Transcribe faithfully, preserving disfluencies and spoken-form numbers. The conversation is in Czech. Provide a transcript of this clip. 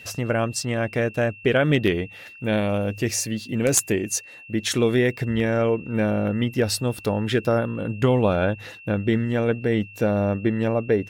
Jasně v rámci nějaké té pyramidy těch svých investic by člověk měl mít jasno v tom, že tam dole by, měly být, by měla být